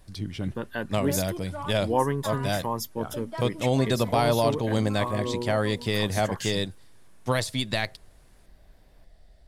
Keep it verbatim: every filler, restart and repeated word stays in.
Constitution. But at no, exactly. Yeah. Warrington Transporter. Yeah. But only to the biological women that can actually carry a kid, have a kid, breastfeed that.